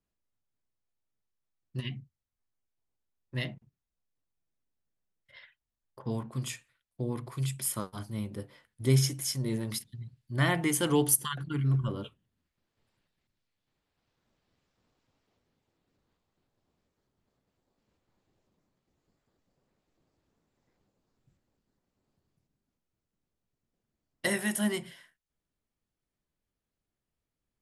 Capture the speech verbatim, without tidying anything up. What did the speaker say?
Ne? Ne? Korkunç. Korkunç bir sahneydi. Dehşet içinde izlemiştim. Hani neredeyse Robb Stark'ın ölümü kadar. Evet hani